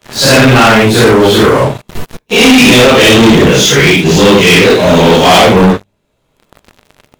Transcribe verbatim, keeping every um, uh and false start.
seven nine zero zero. Indiana Family Ministry is located on the Ohio